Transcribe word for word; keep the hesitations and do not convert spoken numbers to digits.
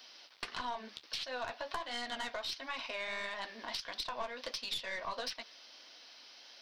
Um, so I put that in, and I brushed through my hair, and I scrunched out water with a t-shirt, all those things.